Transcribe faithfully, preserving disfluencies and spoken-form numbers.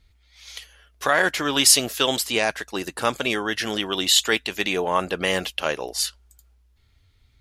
Prior to releasing films theatrically, the company originally released straight-to-video on-demand titles.